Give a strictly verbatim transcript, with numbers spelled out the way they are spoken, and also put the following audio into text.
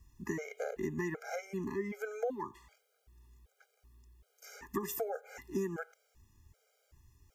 They, uh, it made him pay him even more. Verse four, in